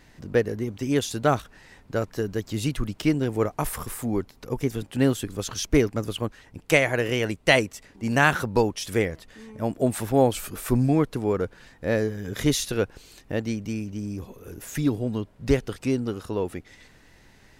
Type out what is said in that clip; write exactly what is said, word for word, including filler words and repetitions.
Bij de, op de eerste dag dat, uh, dat je ziet hoe die kinderen worden afgevoerd. Ook het was een toneelstuk, het was gespeeld, maar het was gewoon een keiharde realiteit die nagebootst werd. Mm. Om, om vervolgens vermoord te worden. Uh, gisteren, uh, die, die, die vierhonderddertig kinderen geloof ik.